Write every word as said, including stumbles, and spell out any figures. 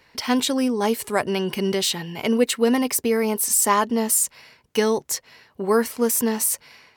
potentially life-threatening condition in which women experience sadness, guilt, worthlessness,